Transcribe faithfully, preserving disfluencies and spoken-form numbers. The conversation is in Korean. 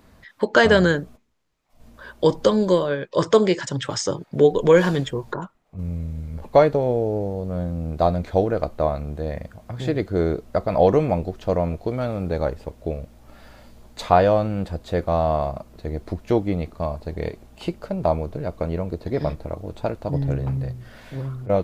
어, 홋카이도는 어떤 걸, 어떤 게 가장 좋았어? 뭐, 뭘 하면 좋을까? 음, 홋카이도는 나는 겨울에 갔다 왔는데 응, 확실히 그 약간 얼음 왕국처럼 꾸며놓은 데가 있었고 자연 자체가 되게 북쪽이니까 되게 키 큰 나무들 약간 이런 게 되게 많더라고 차를 타고 달리는데 음, 와, 그래가지고